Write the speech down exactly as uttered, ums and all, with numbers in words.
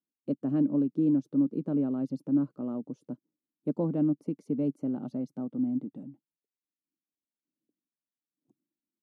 että hän oli kiinnostunut italialaisesta nahkalaukusta ja kohdannut siksi veitsellä aseistautuneen tytön.